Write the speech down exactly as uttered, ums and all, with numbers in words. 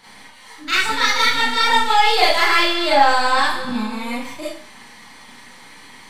Aku tak takut karo kowe ya Cahayu ya.